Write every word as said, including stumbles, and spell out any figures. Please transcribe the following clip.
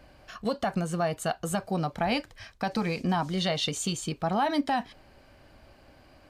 Вот так называется законопроект, который на ближайшей сессии парламента